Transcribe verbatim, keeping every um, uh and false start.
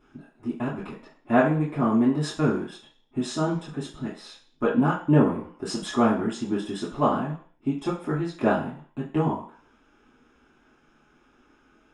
The advocate, having become indisposed, his son took his place, but not knowing the subscribers he was to supply, he took for his guide a dog.